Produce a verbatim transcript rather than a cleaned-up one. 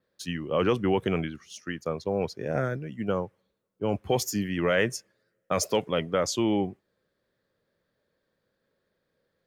see you. I'll just be walking on the street and someone will say, yeah, I know you now. You're on Pulse T V, right? And stuff like that. So